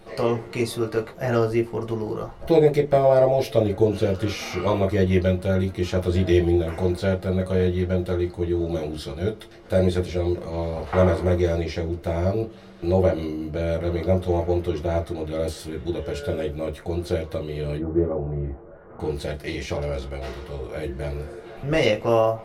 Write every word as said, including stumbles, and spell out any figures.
készültök erre az évfordulóra? Tulajdonképpen már a mostani koncert is annak jegyében telik, és hát az idén minden koncert ennek a jegyében telik, hogy június huszonötödike. Természetesen a lemez megjelenése után novemberre, még nem tudom a pontos dátumot, de lesz Budapesten egy nagy koncert, ami a jubileumi koncert és a lemezbemutató egyben. Melyek a